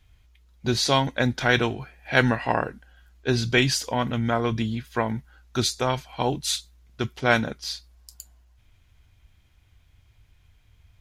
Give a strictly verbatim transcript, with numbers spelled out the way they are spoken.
The song, entitled "Hammerheart", is based on a melody from Gustav Holst's "The Planets".